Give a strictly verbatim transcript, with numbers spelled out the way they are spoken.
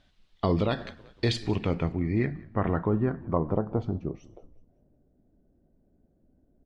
El drac és portat avui dia per la Colla del Drac de Sant Just.